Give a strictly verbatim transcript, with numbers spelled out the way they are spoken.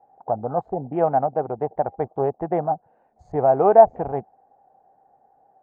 cuando no se envía una nota de protesta respecto de este tema, se valora, se re